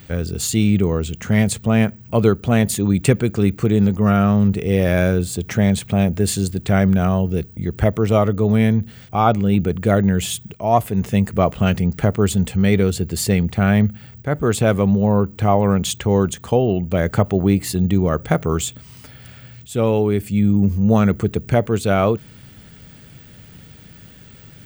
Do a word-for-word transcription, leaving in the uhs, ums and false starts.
as a seed or as a transplant. Other plants that we typically put in the ground as a transplant, this is the time now that your peppers ought to go in. Oddly, but gardeners often think about planting peppers and tomatoes at the same time. Peppers have a more tolerance towards cold by a couple weeks than do our peppers. So if you want to put the peppers out,